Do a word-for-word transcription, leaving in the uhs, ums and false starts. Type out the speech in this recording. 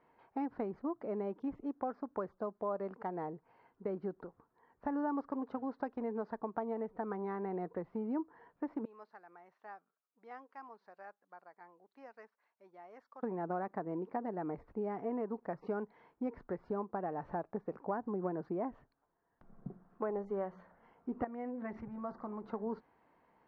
en Facebook, en X y por supuesto por el canal de YouTube. Saludamos con mucho gusto a quienes nos acompañan esta mañana en el Presidium. Recibimos a la maestra Bianca Montserrat Barragán Gutiérrez. Ella es coordinadora académica de la Maestría en Educación y Expresión para las Artes del C U A D. Muy buenos días. Buenos días. Y también recibimos con mucho gusto